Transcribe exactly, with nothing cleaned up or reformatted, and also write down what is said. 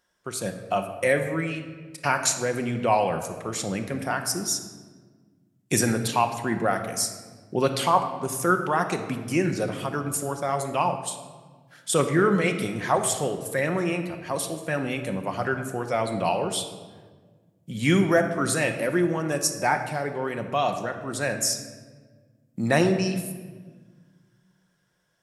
percent of every tax revenue dollar for personal income taxes is in the top three brackets. Well, the top, the third bracket begins at one hundred four thousand dollars. So if you're making household family income, household family income of one hundred four thousand dollars, you represent, everyone that's that category and above represents ninety